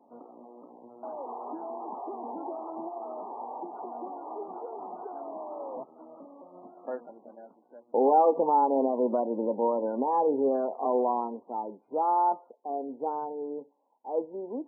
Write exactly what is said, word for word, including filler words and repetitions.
Welcome on in, everybody, to the border. Matty here alongside Josh and Johnny as we